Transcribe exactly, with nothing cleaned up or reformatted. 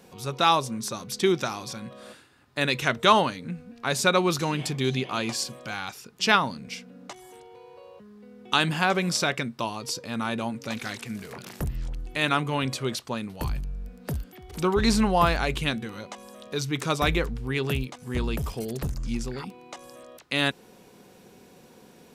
subs, a thousand subs, two thousand, and it kept going. I said I was going to do the ice bath challenge. I'm having second thoughts, and I don't think I can do it. And I'm going to explain why. The reason why I can't do it is because I get really, really cold easily. And